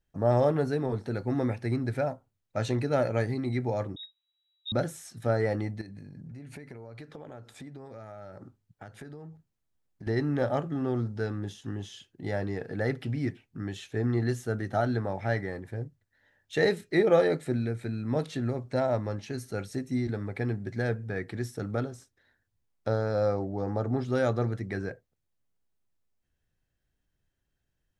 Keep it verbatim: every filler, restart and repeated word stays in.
ما هو انا زي ما قلت لك هم محتاجين دفاع، عشان كده رايحين يجيبوا ارنولد. بس فيعني د- د- دي الفكره، واكيد طبعا هتفيده آه، هتفيدهم. لان ارنولد مش مش يعني لعيب كبير، مش فاهمني لسه بيتعلم او حاجه يعني، فاهم. شايف ايه رايك في ال- في الماتش اللي هو بتاع مانشستر سيتي لما كانت بتلعب كريستال بالاس، آه ومرموش ضيع ضربه الجزاء؟